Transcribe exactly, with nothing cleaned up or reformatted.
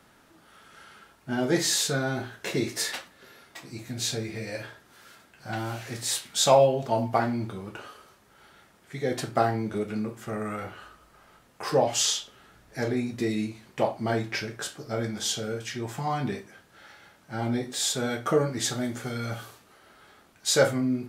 Now this uh, kit that you can see here, uh, it's sold on Banggood. If you go to Banggood and look for a cross L E D dot matrix, put that in the search, you'll find it. And it's uh, currently selling for seven